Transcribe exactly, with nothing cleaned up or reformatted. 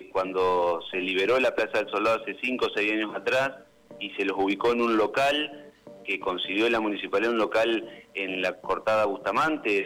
Cuando se liberó la Plaza del Soldado hace cinco o seis años atrás y se los ubicó en un local que consiguió la municipalidad, un local en la Cortada Bustamante,